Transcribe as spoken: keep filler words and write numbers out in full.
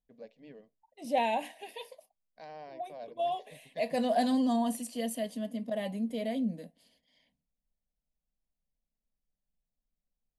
do Black Mirror? Já. Ah, Muito claro, né? bom. É que eu não, eu não, não assisti a sétima temporada inteira ainda.